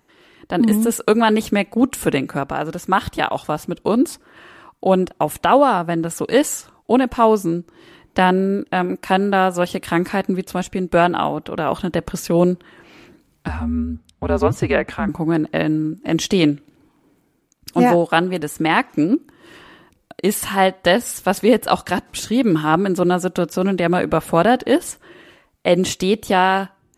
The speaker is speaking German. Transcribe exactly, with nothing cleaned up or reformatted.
dann mhm. ist es irgendwann nicht mehr gut für den Körper. Also das macht ja auch was mit uns. Und auf Dauer, wenn das so ist, ohne Pausen, dann ähm, können da solche Krankheiten wie zum Beispiel ein Burnout oder auch eine Depression ähm, oder sonstige Erkrankungen in, entstehen. Und ja. woran wir das merken, ist halt das, was wir jetzt auch gerade beschrieben haben, in so einer Situation, in der man überfordert ist, entsteht ja